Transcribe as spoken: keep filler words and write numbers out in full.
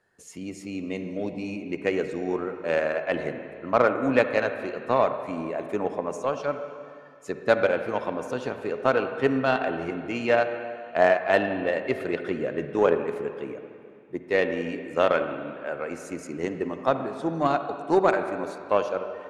السيسي من مودي لكي يزور الهند. المرة الأولى كانت في إطار في ألفين وخمستاشر سبتمبر ألفين وخمستاشر في إطار القمة الهندية الإفريقية للدول الإفريقية. بالتالي زار الرئيس السيسي الهند من قبل، ثم أكتوبر ألفين وستاشر